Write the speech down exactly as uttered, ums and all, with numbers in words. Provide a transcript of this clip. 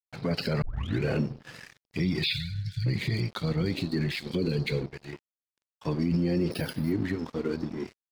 زحمت قرار بگیرن، هی اسم که کارهایی که دلش میخواد انجام بده. خب این یعنی تخلیه میشه اون کارها دیگه.